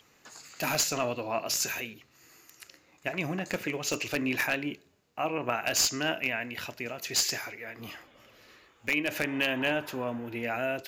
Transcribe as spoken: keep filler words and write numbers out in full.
تحسن وضعها الصحي. يعني هناك في الوسط الفني الحالي أربع أسماء يعني خطيرات في السحر، يعني بين فنانات ومذيعات